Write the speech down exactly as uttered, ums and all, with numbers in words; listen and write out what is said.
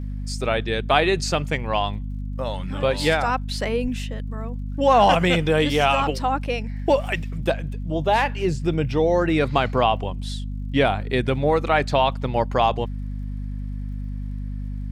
that I did, but I did something wrong. Oh no! But yeah, stop saying shit, bro. Well, I mean, uh, Just yeah. Stop well, talking. Well, I, that, well, that is the majority of my problems. Yeah, it, the more that I talk, the more problem.